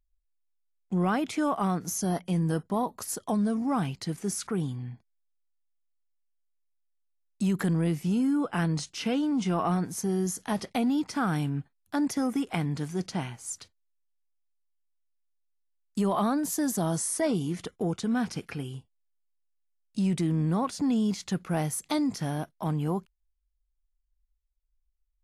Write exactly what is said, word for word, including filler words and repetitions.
Write your answer in the box on the right of the screen. You can review and change your answers at any time until the end of the test. Your answers are saved automatically. You do not need to press Enter on your